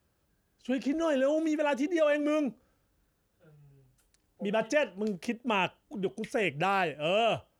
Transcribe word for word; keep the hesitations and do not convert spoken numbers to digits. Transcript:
ช่วยคิดหน่อยเร็วมีเวลาทีเดียวเองมึงมีบัดเจ็ตมึงคิดมาเดี๋ยวกูเสกได้เออ